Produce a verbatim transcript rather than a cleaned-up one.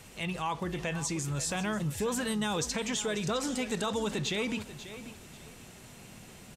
any awkward dependencies in the center, and fills it in now as Tetris Ready doesn't take the double with a J because